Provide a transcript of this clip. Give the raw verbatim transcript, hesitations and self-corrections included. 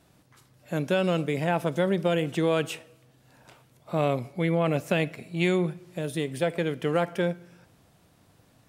And then on behalf of everybody, George, uh, we want to thank you as the executive director